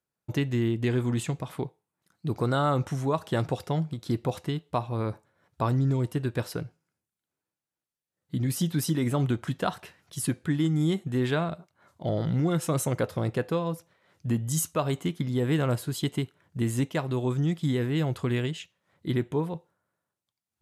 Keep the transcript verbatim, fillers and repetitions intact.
des, des révolutions parfois. Donc on a un pouvoir qui est important et qui est porté par, euh, par une minorité de personnes. Il nous cite aussi l'exemple de Plutarque, qui se plaignait déjà en moins cinq cent quatre-vingt-quatorze des disparités qu'il y avait dans la société, des écarts de revenus qu'il y avait entre les riches et les pauvres,